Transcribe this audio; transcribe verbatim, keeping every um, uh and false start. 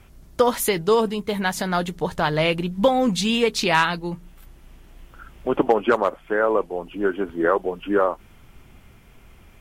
torcedor do Internacional de Porto Alegre. Bom dia, Thiago. Muito bom dia, Marcela. Bom dia, Gesiel. Bom dia